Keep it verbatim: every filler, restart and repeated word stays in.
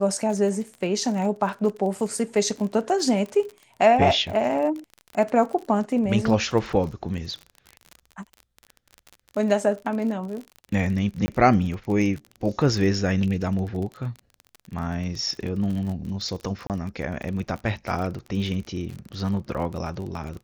negócio que às vezes fecha, né? O Parque do Povo se fecha com tanta gente. É, fecha. É, é preocupante mesmo. Bem claustrofóbico mesmo. Não dá certo pra mim não, viu? É, nem, nem pra mim. Eu fui poucas vezes aí no meio da muvuca, mas eu não, não, não sou tão fã não, que é, é muito apertado. Tem gente usando droga lá do lado.